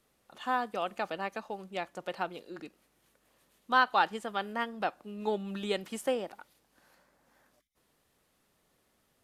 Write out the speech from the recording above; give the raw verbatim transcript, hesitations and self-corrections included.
ถ้าย้อนกลับไปได้ก็คงอยากจะไปทำอย่างอื่นมากกว่าที่จะมานั่งแบบงมเรียนพิเศษอะ